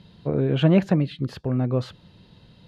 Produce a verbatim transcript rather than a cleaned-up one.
że nie chce mieć nic wspólnego z